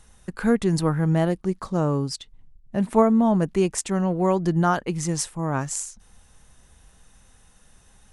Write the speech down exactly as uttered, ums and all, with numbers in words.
The curtains were hermetically closed, and for a moment the external world did not exist for us.